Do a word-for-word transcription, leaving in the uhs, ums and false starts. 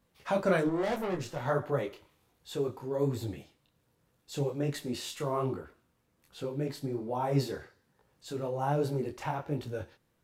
How can I leverage the heartbreak so it grows me, so it makes me stronger, so it makes me wiser, so it allows me to tap into the